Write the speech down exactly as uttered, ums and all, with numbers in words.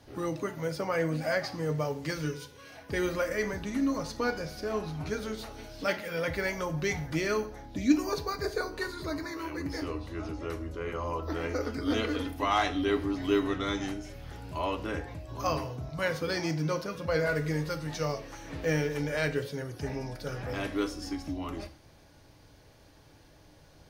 Real quick, man, somebody was asking me about gizzards. They was like, hey, man, do you know a spot that sells gizzards like like it ain't no big deal? Do you know a spot that sells gizzards like it ain't no big deal? We sell gizzards every day, all day. Liver, fried livers, liver and onions, all day. Oh, man, so they need to know. Tell somebody how to get in touch with y'all and, and the address and everything one more time, man. Address is sixty-one East